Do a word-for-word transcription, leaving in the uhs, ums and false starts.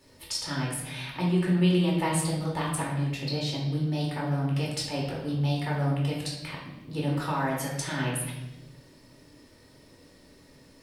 tags, and you can really invest in, well, that's our new tradition. We make our own gift paper, we make our own gift, you know, cards or tags.